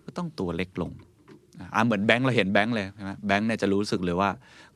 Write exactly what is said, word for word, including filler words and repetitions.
ก็ต้องตัวเล็กลงอ่าเหมือนแบงค์เราเห็นแบงค์เลยใช่ไหมแบงค์เนี่ยจะรู้สึกเลยว่า